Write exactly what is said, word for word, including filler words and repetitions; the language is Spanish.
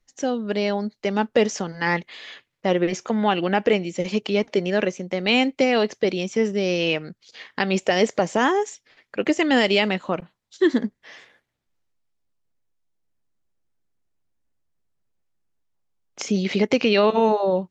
sobre un tema personal, tal vez como algún aprendizaje que haya tenido recientemente o experiencias de mm, amistades pasadas. Creo que se me daría mejor. Sí, fíjate que yo